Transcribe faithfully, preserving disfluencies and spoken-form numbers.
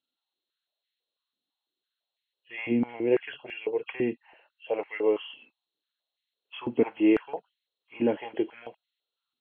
Sí, mira que es curioso porque, o sea, el juego es súper viejo y la gente como